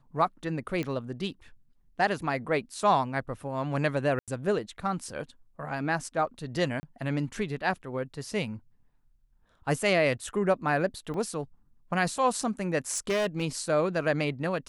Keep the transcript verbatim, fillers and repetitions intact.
rocked in the cradle of the deep. That is my great song I perform whenever there is a village concert, or I am asked out to dinner and am entreated afterward to sing. I say I had screwed up my lips to whistle, when I saw something that scared me so that I made no attempt